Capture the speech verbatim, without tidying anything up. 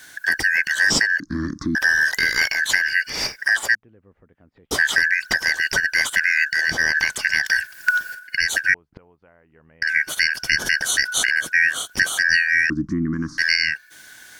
Deliver for the constituency. Those are your main. For the junior minutes.